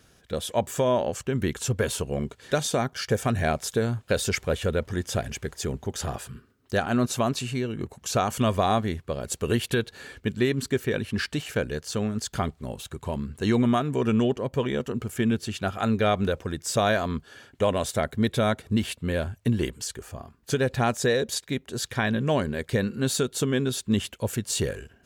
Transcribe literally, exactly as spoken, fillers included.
Das Opfer auf dem Weg zur Besserung. Das sagt Stefan Herz, der Pressesprecher der Polizeiinspektion Cuxhaven. Der einundzwanzigjährige Cuxhavener war, wie bereits berichtet, mit lebensgefährlichen Stichverletzungen ins Krankenhaus gekommen. Der junge Mann wurde notoperiert und befindet sich nach Angaben der Polizei am Donnerstagmittag nicht mehr in Lebensgefahr. Zu der Tat selbst gibt es keine neuen Erkenntnisse, zumindest nicht offiziell.